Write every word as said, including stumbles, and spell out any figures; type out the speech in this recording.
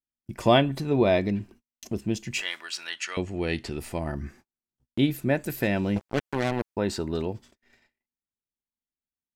He climbed into the wagon with Mister Chambers, and they drove away to the farm. Eve met the family, went around the place a little,